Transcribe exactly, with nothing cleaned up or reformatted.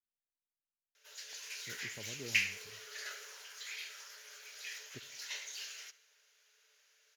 E e Salvador, né, então.